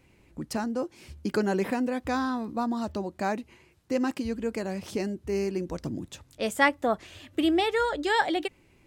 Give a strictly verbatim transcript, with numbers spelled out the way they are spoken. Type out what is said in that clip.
escuchando. Y con Alejandra acá vamos a tocar temas que yo creo que a la gente le importan mucho. Exacto. Primero, yo le quiero